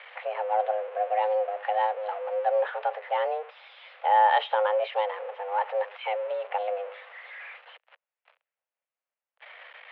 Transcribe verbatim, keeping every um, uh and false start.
فيها برضه البروجرامينج وكده لو من ضمن خططك يعني قشطة، ما عنديش مانع مثلا وقت ما تحبي كلميني.